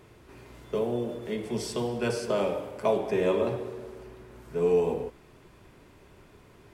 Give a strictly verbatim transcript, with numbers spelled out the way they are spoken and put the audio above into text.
Então, em função dessa cautela do